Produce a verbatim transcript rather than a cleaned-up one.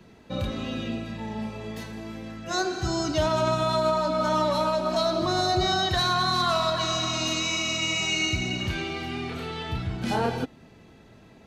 Tentunya kau akan menyadari aku